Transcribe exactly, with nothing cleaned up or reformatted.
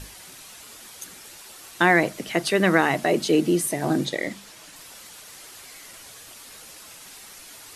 All right, The Catcher in the Rye by J D Salinger.